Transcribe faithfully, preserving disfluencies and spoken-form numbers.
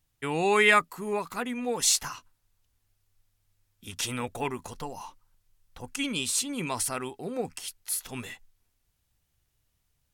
ようやくわかり申した。生き残ることは時に死に勝る重き務め。